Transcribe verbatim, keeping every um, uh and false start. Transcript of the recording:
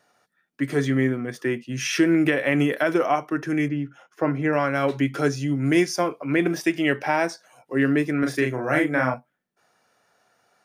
because you made a mistake. You shouldn't get any other opportunity from here on out because you made some made a mistake in your past, or you're making a mistake right now.